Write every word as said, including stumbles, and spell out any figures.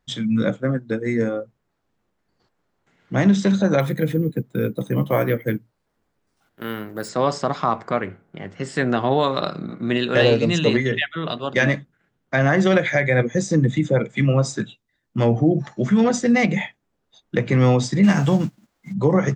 مش من الافلام اللي هي، مع انه ستيل خد على فكره فيلم كانت تقييماته عاليه وحلو. امم بس هو الصراحة عبقري، يعني تحس ان هو من لا لا، ده القليلين مش اللي يقدروا طبيعي. يعملوا الادوار دي. يعني انا عايز اقول لك حاجه، انا بحس ان في فرق في ممثل موهوب وفي ممثل ناجح، لكن الممثلين عندهم جرعه